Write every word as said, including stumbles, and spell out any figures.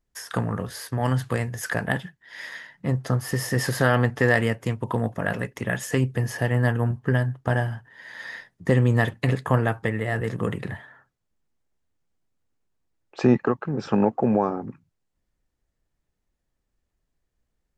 como los monos pueden escalar. Entonces eso solamente daría tiempo como para retirarse y pensar en algún plan para terminar el- con la pelea del gorila. Sí, creo que me sonó como a